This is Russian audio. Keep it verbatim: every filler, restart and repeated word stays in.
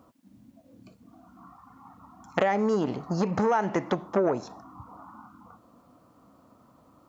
рамиль еблан ты тупой